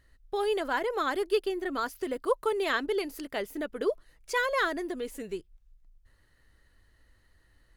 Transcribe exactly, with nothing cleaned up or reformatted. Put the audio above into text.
పోయిన వారం ఆరోగ్య కేంద్రం ఆస్తులకు కొన్ని అంబులెన్స్లు కలిసినప్పుడు చాలా ఆనందమేసింది.